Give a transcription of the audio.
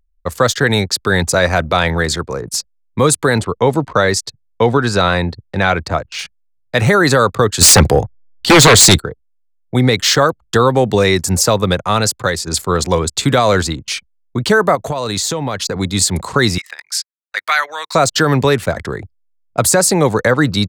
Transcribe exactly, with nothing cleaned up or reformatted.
a frustrating experience I had buying razor blades. Most brands were overpriced, overdesigned, and out of touch. At Harry's, our approach is simple. Here's our secret. We make sharp, durable blades and sell them at honest prices for as low as two dollars each. We care about quality so much that we do some crazy things, like buy a world-class German blade factory. Obsessing over every detail